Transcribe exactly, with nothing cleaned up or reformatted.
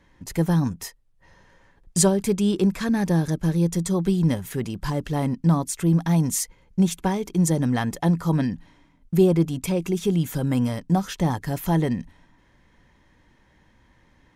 gewarnt. Sollte die in Kanada reparierte Turbine für die Pipeline Nord Stream eins nicht bald in seinem Land ankommen, werde die tägliche Liefermenge noch stärker fallen.